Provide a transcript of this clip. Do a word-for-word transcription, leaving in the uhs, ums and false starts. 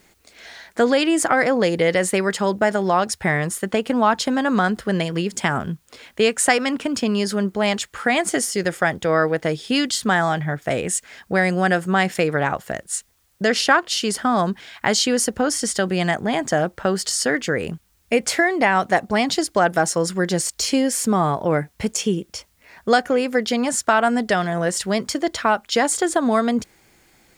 The ladies are elated as they were told by the Log's parents that they can watch him in a month when they leave town. The excitement continues when Blanche prances through the front door with a huge smile on her face, wearing one of my favorite outfits. They're shocked she's home, as she was supposed to still be in Atlanta post-surgery. It turned out that Blanche's blood vessels were just too small, or petite. Luckily, Virginia's spot on the donor list went to the top just as a Mormon